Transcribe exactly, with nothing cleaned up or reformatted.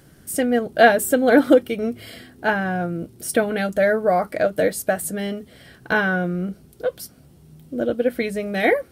simil uh, similar looking um, stone out there, rock out there, specimen. Um, oops, a little bit of freezing there.